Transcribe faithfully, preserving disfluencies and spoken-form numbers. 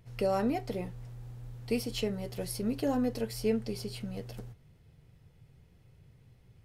В километре тысяча метров, в семи километрах семь тысяч метров.